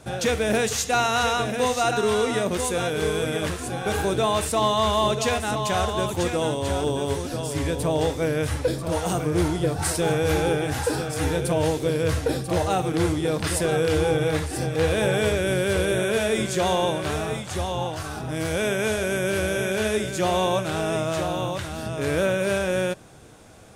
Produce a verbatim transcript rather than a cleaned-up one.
که بهشتم بود روی حسین، به خدا ساکنم کرده خدا، زیر طاق دو ابروی حسین، زیر طاق دو ابروی حسین. ای جانم ای جانم